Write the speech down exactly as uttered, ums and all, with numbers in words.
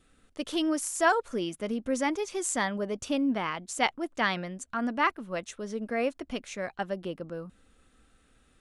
The king was so pleased that he presented his son with a tin badge set with diamonds, on the back of which was engraved the picture of a gigaboo.